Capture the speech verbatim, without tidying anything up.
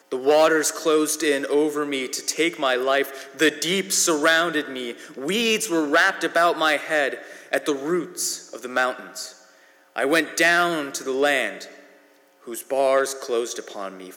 The waters closed in over me to take my life. The deep surrounded me. Weeds were wrapped about my head at the roots of the mountains. I went down to the land, whose bars closed upon me.